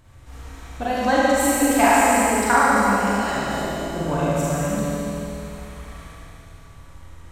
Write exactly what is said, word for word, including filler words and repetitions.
But I'd like to see the castles at the top of my head, the boy explained.